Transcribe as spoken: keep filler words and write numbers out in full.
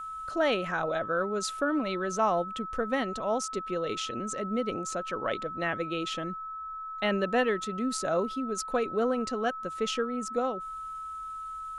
Clay, however, was firmly resolved to prevent all stipulations admitting such a right of navigation, and the better to do so, he was quite willing to let the fisheries go.